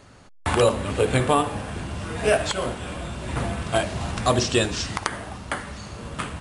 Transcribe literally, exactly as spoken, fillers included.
Will, you wanna play ping pong? Yeah, sure. Alright, I'll be skins.